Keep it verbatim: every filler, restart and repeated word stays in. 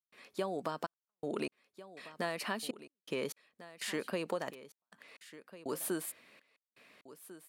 幺五八八五零幺五八。那查询铁是可以拨打五四四五四四。